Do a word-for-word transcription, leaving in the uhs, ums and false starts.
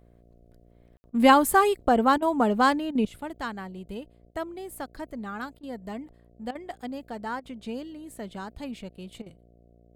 વ્યાવસાયિક પરવાનો મળવાની નિષ્ફળતાના લીધે તમને સખત નાણાકીય દંડ, દંડ અને કદાચ જેલની સજા થઈ શકે છે.